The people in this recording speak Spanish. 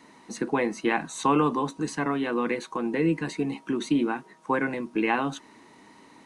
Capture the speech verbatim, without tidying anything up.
En consecuencia, sólo dos desarrolladores con dedicación exclusiva fueron empleados.